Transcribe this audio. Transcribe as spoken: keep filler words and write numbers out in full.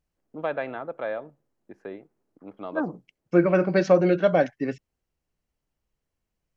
Não vai dar em nada pra ela, isso aí, no final das Não, contas. foi o que eu falei com o pessoal do meu trabalho, que teve